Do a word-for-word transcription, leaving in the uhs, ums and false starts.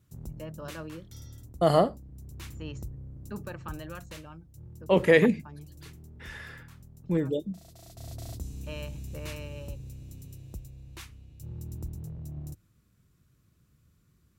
de toda la vida. Ajá. Sí, súper fan del Barcelona. Ok. Fan Muy bien. Este...